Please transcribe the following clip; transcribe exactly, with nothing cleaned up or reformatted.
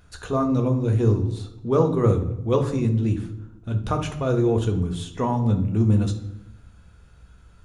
It's clung along the hills, well grown, wealthy in leaf, and touched by the autumn with strong and luminous